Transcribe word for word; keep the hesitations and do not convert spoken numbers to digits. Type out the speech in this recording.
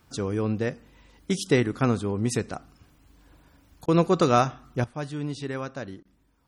女を呼んで生きている彼女を見せた。このことがヤッファ中に知れ渡り、